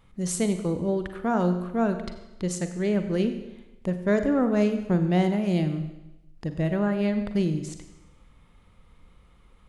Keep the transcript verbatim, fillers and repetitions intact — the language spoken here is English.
The cynical old crow croaked disagreeably. The further away from men I am, the better I am pleased.